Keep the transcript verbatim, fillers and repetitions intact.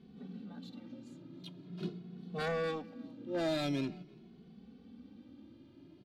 match tables? Uh, yeah, I mean,